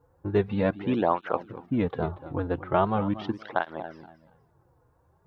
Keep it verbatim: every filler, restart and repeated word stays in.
The V I P lounge of the theatre when the drama reaches its climax.